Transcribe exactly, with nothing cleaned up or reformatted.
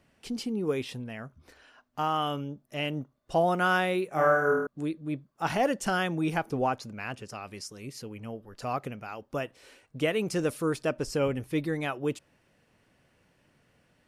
continuation there. Um, and Paul and I are, we, we ahead of time, we have to watch the matches, obviously, so we know what we're talking about. But getting to the first episode and figuring out which